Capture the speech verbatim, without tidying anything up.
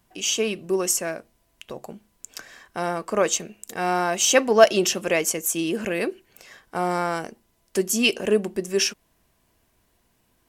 і ще й билося током. Коротше, ще була інша варіація цієї гри. Тоді рибу підвішували